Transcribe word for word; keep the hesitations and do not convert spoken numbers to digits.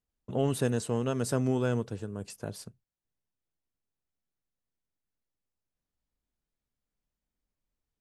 on sene sonra mesela Muğla'ya mı taşınmak istersin?